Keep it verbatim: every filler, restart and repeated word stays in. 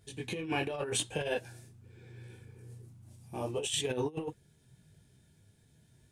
She's became my daughter's pet. Uh, but she's got a little